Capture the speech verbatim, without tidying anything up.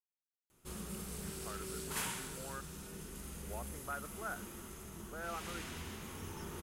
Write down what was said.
Part of this is more walking by the flesh. Well, I'm really